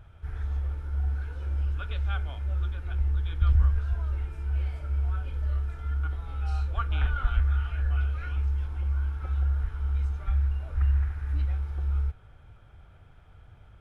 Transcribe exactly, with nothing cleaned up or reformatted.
Look at Papaw. Look at look at GoPro. One hand.